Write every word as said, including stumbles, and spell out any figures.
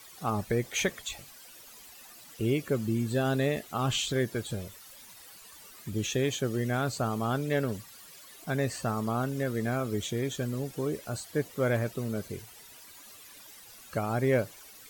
આપેક્ષિક છે, એકબીજાને આશ્રિત છે. વિશેષ વિના સામાન્યનું અને સામાન્ય વિના વિશેષનું કોઈ અસ્તિત્વ રહેતું નથી. કાર્ય